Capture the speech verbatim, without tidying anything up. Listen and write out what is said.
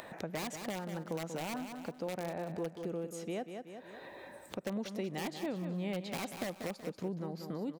повязка на глаза, которая блокирует свет, потому что иначе мне часто просто трудно уснуть,